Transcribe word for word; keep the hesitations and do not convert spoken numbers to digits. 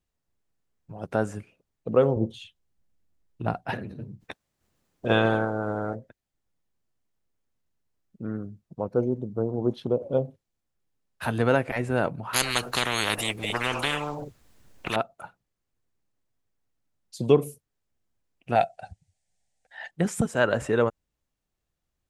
معتزل. ابراهيموفيتش. لا. آه... مم. معتزل ابراهيموفيتش لا. خلي بالك، عايزة محمد كروي قديم، رونالدينو. لا. سيدورف. لا. يا اسطى اسأل أسئلة.